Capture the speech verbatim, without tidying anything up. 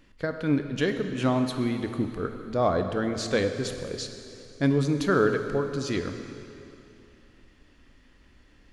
Captain Jacob Jean Thuy de Cooper died during the stay at this place, and was interred at Port Desire.